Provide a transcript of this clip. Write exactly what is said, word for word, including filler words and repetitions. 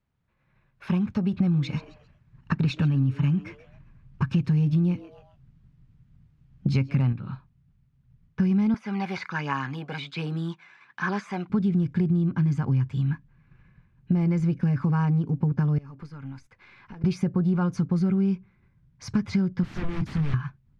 Frank to být nemůže. A když to není Frank, pak je to jedině... Jack Randall. To jméno jsem nevyřkla já, nýbrž Jamie, hlasem podivně klidným a nezaujatým. Mé nezvyklé chování upoutalo jeho pozornost. A když se podíval, co pozoruji, spatřil to co já.